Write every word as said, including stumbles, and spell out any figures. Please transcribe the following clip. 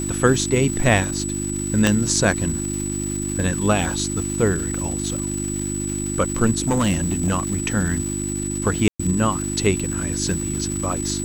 The first day passed, and then the second, and at last the third also. But Prince Milan did not return, for he had not taken Hyacinthia's advice.